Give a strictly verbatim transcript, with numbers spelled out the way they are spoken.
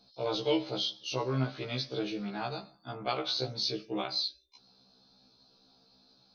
A les golfes s'obre una finestra geminada amb arcs semicirculars.